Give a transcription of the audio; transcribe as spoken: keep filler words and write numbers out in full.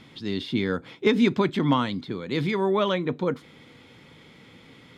this year if you put your mind to it. If you were willing to put